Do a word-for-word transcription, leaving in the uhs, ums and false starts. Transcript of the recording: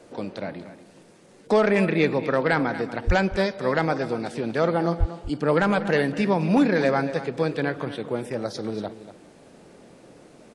contrario. Corren riesgo programas de trasplantes, programas de donación de órganos y programas preventivos muy relevantes que pueden tener consecuencias en la salud de la población.